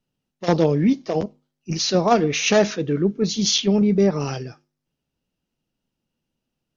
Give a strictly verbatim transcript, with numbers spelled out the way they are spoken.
Pendant huit ans, il sera le chef de l'opposition libérale.